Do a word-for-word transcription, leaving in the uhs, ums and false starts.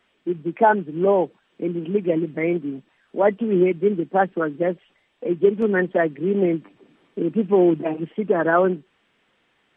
it becomes law and is legally binding. What we had in the past was just a gentleman's agreement. Uh, people would sit around